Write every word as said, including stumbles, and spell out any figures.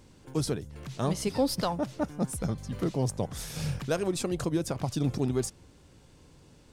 au soleil. Hein, mais c'est constant. C'est un petit peu constant. La révolution microbiote, c'est reparti donc pour une nouvelle